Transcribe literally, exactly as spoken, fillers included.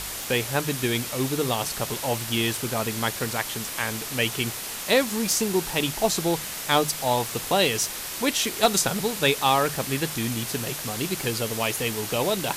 they have been doing over the last couple of years regarding microtransactions and making every single penny possible out of the players. Which, understandable, they are a company that do need to make money because otherwise they will go under.